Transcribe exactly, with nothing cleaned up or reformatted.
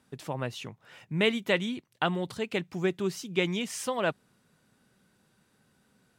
cette formation. Mais l'Italie a montré qu'elle pouvait aussi gagner sans la